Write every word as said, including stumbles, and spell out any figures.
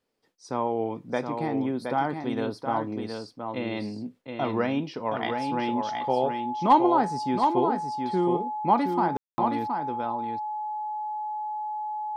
so that so you can use directly those values in, in a range or a range, range or called range normalize is useful, normalize is useful to modify, to the, modify the values.